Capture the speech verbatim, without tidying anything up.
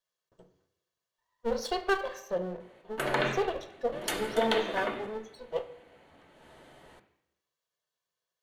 Monsieur Patterson, vous connaissez les tutos qui nous viennent des arbres motivés?